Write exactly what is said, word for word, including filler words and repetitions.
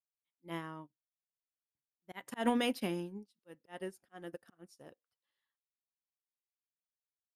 Now, that title may change, but that is kinda the concept.